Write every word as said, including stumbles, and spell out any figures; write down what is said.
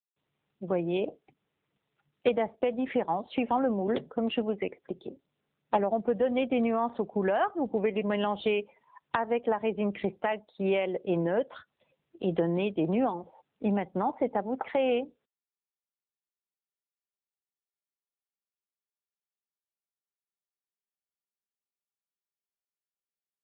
vous voyez, et d'aspects différents suivant le moule, comme je vous ai expliqué. Alors, on peut donner des nuances aux couleurs. Vous pouvez les mélanger avec la résine cristal qui, elle, est neutre et donner des nuances. Et maintenant, c'est à vous de créer.